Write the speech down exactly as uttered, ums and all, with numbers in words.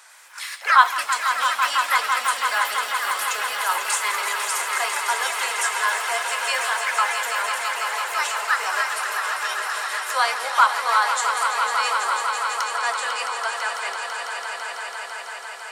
आपकी जितनी भी फ्रीक्वेंसी लगानी है जो भी डाउट्स हैं मैंने उसका एक अलग प्लेलिस्ट बना रखा है क्योंकि काफ़ी सो आई होप आपको आज पता चल गया होगा क्या